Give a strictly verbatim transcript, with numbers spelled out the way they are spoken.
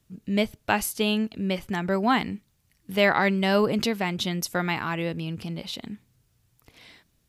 Myth busting myth number one. There are no interventions for my autoimmune condition.